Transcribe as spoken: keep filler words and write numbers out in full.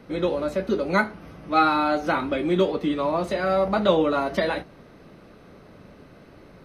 mươi độ nó sẽ tự động ngắt, và giảm bảy mươi độ thì nó sẽ bắt đầu là chạy lại.